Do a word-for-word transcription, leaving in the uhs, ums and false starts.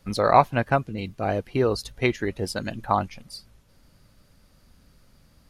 are often accompanied by appeals to patriotism and conscience.